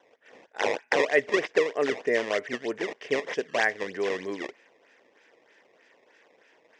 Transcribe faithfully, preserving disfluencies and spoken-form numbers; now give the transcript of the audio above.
I, I, I just don't understand why people just can't sit back and enjoy a movie.